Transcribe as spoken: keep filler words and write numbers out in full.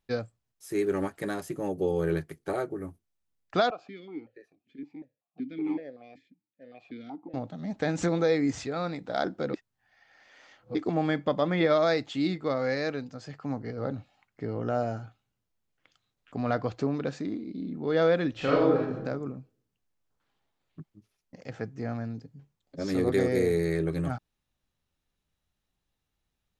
Ya. Sí, pero más que nada así como por el espectáculo. Claro, sí, obvio. Sí, sí. Sí, sí. Yo también en mi, en mi ciudad, como también está en segunda división y tal, pero y como mi papá me llevaba de chico a ver, entonces como que, bueno, quedó la, como la costumbre así, y voy a ver el show, el espectáculo. Efectivamente. Bueno, yo Solo creo que, que lo que nos, ah,